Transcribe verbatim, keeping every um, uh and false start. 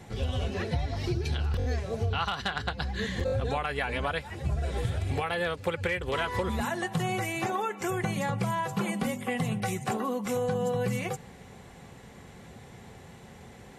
बड़ा जी आ गए बारे बड़ा जी फुल परेड हो रहा है फुल। लाल तेरी ओठुड़िया बाकी देखने की तू गोरी